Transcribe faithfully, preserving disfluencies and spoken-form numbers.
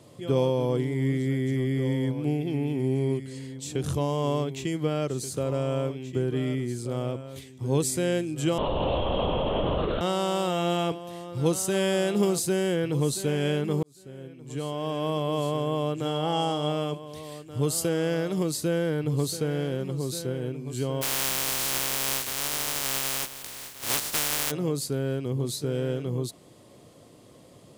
داییمون چه خاکی بر سرم بریزم حسین جانم حسین حسین حسین حسین جانم حسین حسین حسین حسین جان حسین حسین حسین